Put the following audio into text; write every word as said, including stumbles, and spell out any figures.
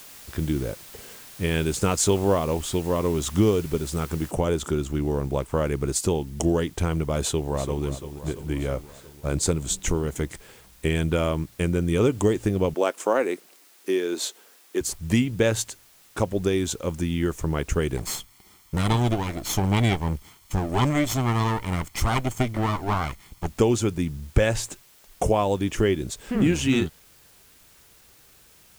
can do that. And it's not Silverado. Silverado is good, but it's not going to be quite as good as we were on Black Friday. But it's still a great time to buy Silverado. Silverado the the, the uh, uh, incentive is terrific. And um, and then the other great thing about Black Friday is it's the best couple days of the year for my trade-ins. Not only do I get so many of them, for one reason or another, and I've tried to figure out why, but those are the best quality trade-ins. Hmm. Usually,